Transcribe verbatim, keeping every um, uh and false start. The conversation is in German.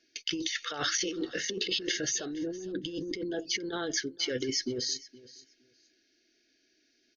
Stets sprach sie in öffentlichen Versammlungen gegen den Nationalsozialismus.